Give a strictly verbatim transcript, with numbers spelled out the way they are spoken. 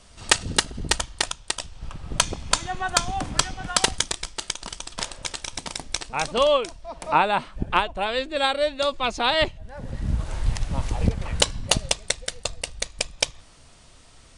Azul, a, la, a través de la red no pasa, ¿eh?